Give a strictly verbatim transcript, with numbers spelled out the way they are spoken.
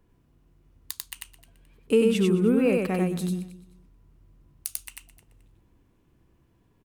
Ejò lórí ẹ̀ka igi.